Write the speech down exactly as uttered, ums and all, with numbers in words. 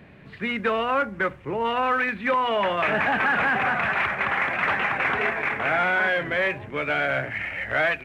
Sea Dog, the floor is yours. Aye, mates, but uh, right